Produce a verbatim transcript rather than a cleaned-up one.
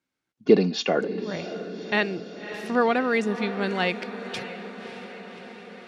getting started. Right. And for whatever reason, if you've been like,